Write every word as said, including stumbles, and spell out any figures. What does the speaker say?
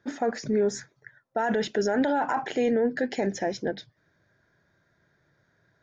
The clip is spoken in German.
Fox News war durch besondere Ablehnung gekennzeichnet.